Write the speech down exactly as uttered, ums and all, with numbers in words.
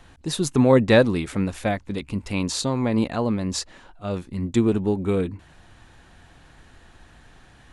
This was the more deadly from the fact that it contained so many elements of indubitable good.